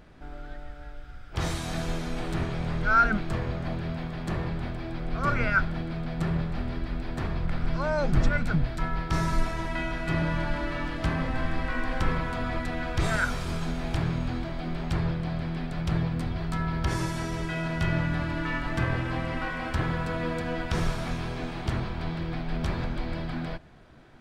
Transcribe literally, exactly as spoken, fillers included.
Got him. Oh yeah. Oh, Jacob. Yeah.